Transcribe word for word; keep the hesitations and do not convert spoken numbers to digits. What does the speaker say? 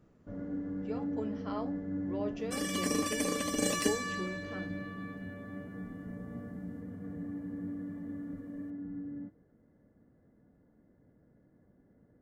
Yong Pung How, Roger Jenkins, Goh Choon Kang.